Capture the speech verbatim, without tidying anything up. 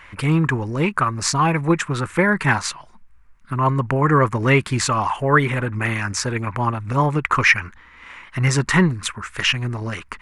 He came to a lake on the side of which was a fair castle, and on the border of the lake he saw a hoary-headed man sitting upon a velvet cushion, and his attendants were fishing in the lake.